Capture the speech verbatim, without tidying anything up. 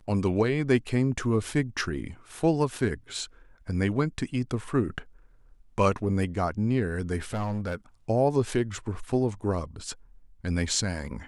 On the way they came to a fig tree full of figs, and they went to eat the fruit. But when they got near, they found that all the figs were full of grubs, and they sang,